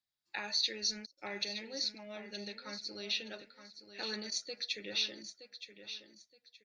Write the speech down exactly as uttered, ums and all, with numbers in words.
Asterisms are generally smaller than the constellation of Hellenistic tradition.